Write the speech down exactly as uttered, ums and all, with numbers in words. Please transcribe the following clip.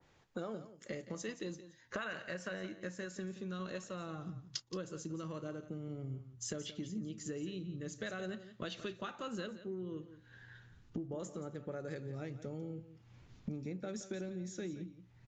Não, é, com certeza. Cara, essa, essa semifinal, essa, essa segunda rodada com Celtics e Knicks aí, inesperada, né? Eu acho que foi quatro a zero pro, pro Boston na temporada regular, então ninguém tava esperando isso aí.